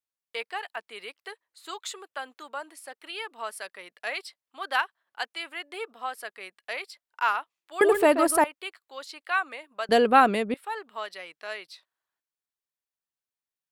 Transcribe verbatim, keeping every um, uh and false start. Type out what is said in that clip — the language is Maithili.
एकर अतिरिक्त सूक्ष्मतन्तुबन्ध सक्रिय भऽ सकैत अछि मुदा अतिवृद्धि भऽ सकैत अछि आ पूर्ण फैगोसाइटिक कोशिकामे बदलबामे विफल भऽ जाइत अछि।